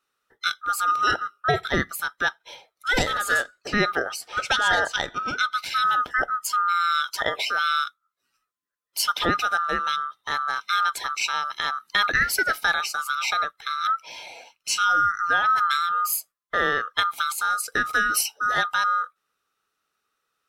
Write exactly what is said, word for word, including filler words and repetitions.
It was important because that it was a clear voice, which means it became important to me to actually to counter the naming and the inattention and, and also the fetishization of pain, to learn the names uh, and faces of those who had been